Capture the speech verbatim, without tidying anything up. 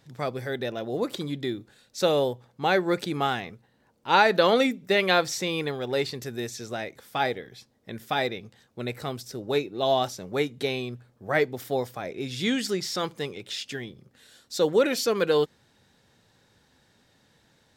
probably heard that like, well, what can you do? So my rookie mind, I the only thing I've seen in relation to this is like fighters and fighting when it comes to weight loss and weight gain right before fight. It's usually something extreme. So what are some of those?